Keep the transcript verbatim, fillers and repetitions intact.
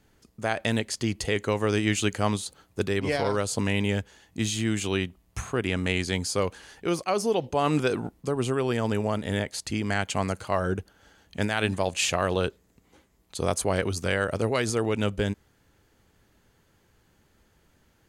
that N X T takeover that usually comes the day before yeah. WrestleMania is usually pretty amazing. So it was. I was a little bummed that there was really only one N X T match on the card, and that involved Charlotte. So that's why it was there. Otherwise, there wouldn't have been.